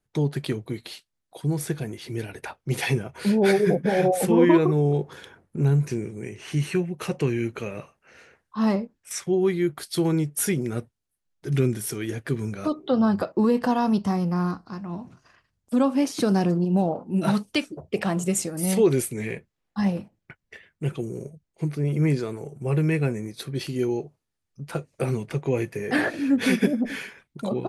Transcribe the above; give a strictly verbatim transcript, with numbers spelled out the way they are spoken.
倒的奥行き、この世界に秘められた、みたいな、おそういうあー。の、なんていうのね、批評家というか、はい。そういう口調についになってるんですよ、訳文が。ちょっとなんか上からみたいな、あの、プロフェッショナルにもう持あ、ってくって感じですよね。そうですね。はい。なんかもう、本当にイメージあの、丸眼鏡にちょびひげをた、あの、蓄えてこ